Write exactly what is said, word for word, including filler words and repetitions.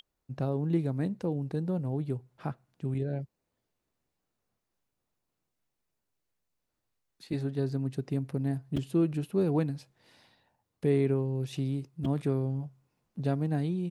Dado un ligamento o un tendón, obvio. Ja, yo hubiera, sí, eso ya es de mucho tiempo, nea. Yo estuve, yo estuve de buenas, pero sí, no, yo llamen ahí,